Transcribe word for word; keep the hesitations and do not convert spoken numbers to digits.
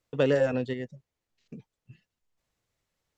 पहले आना चाहिए था।